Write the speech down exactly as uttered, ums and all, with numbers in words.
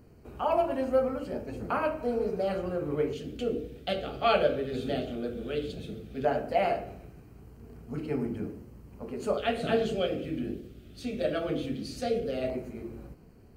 All of it is revolution. That's right. Our thing is national liberation too. At the heart of it is national liberation. Right. Without that, what can we do? Okay, so I, I just wanted you to see that, and I wanted you to say that if you